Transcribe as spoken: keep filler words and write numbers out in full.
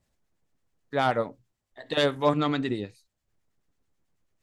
Claro. Entonces vos no mentirías.